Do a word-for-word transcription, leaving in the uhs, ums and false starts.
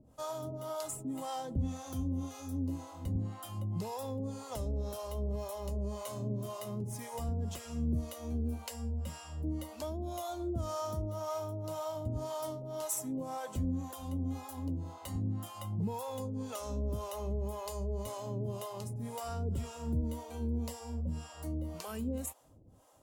síwájú mo ń lọ síwájú mo ń lọ síwájú mo ń lọ síwájú.